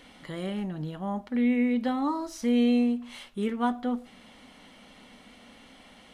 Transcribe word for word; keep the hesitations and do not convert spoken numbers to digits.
Gré, nous n'irons plus danser, il doit au